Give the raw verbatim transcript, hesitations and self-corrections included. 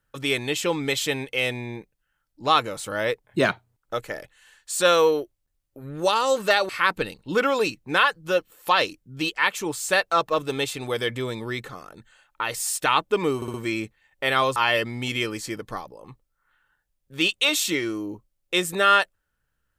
of the initial mission in Lagos, right? Yeah. Okay. So while that was happening, literally, not the fight, the actual setup of the mission where they're doing recon, I stopped the movie and I was, I immediately see the problem. The issue is not